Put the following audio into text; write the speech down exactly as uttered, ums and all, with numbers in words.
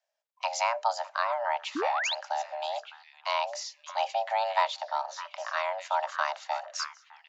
Examples of iron-rich foods include meat, eggs, leafy green vegetables, and iron-fortified foods.